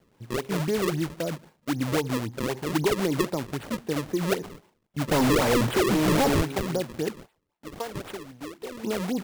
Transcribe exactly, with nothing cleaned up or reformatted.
If they registered with the government, and so the government get them for system, say yes, you can go ahead. So you have to check that step. You find the thing you do, then you are good